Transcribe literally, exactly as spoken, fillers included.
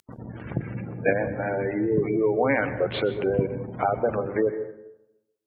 And uh, you, you win, but said, uh, I've been with Vietnam.